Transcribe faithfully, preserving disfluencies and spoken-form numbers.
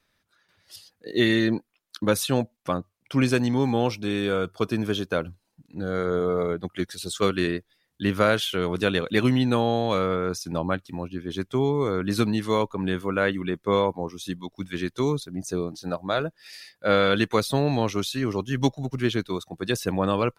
Et bah, si on, enfin, tous les animaux mangent des euh, protéines végétales. Euh, donc les, que ce soit les, les vaches, on va dire les, les ruminants, euh, c'est normal qu'ils mangent des végétaux. Euh, les omnivores comme les volailles ou les porcs mangent aussi beaucoup de végétaux, c'est, c'est, c'est normal. Euh, les poissons mangent aussi aujourd'hui beaucoup beaucoup de végétaux. Ce qu'on peut dire, c'est moins normal